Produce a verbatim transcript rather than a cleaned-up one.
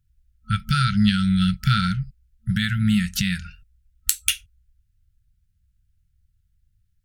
Apar nyanga apar bedo mia acel.